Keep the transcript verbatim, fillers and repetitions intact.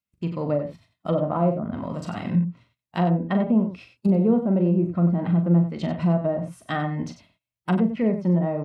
people with a lot of eyes on them all the time. Um, and I think, you know, you're somebody whose content has a message and a purpose, and I'm just curious to know